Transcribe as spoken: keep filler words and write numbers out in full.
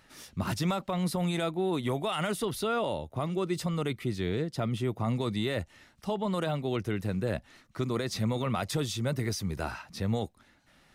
마지막 방송이라고 요거 안 할 수 없어요. 광고 뒤 첫노래 퀴즈. 잠시 후 광고 뒤에 터보 노래 한 곡을 들을 텐데 그 노래 제목을 맞춰주시면 되겠습니다. 제목